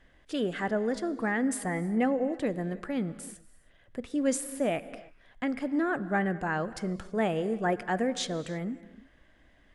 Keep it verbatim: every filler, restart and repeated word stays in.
She had a little grandson no older than the prince, but he was sick and could not run about and play like other children.